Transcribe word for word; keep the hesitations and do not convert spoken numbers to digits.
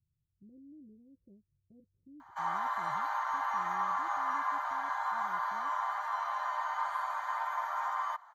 मन में निराशा और खींच आने पर ही तो कामयाबी पाने की तरफ और आसानी